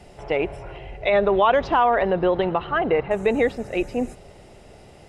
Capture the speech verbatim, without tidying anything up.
States, and the water tower and the building behind it have been here since eighteen